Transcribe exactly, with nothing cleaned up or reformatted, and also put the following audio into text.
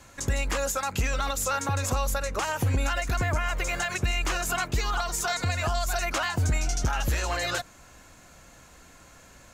Everything good, son, I'm cute. All of a sudden, all these hoes say they glad for me. Now they coming around thinking everything good, son, I'm cute. All of a sudden, many hoes say they glad for me. How I feel when they look.